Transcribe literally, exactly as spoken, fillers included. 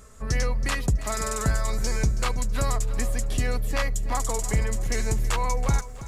Real bitch, hundred rounds in a double drum. This a kill tech. Marco been in prison for a while.